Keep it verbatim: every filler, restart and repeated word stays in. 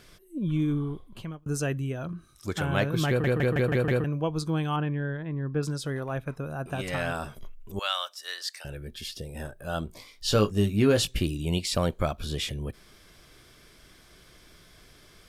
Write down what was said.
you came up with this idea. Which a uh, microscope, microscope and what was going on in your in your business or your life at the, at that yeah. time? Yeah, well, it is kind of interesting. Um, so the U S P, the unique selling proposition, which